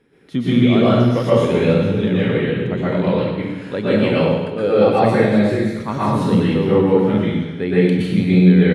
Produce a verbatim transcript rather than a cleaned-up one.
To be, to be unfrustrated in the narrator, talking about like, like, like you know, uh, Oscar constantly, third world countries, they keeping their